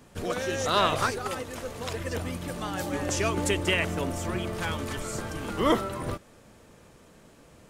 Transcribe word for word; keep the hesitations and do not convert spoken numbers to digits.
Ah. Choked to death on three pounds of steel.